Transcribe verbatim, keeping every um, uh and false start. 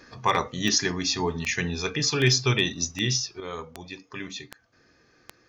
аппарат. Если вы сегодня еще не записывали истории, здесь будет плюсик.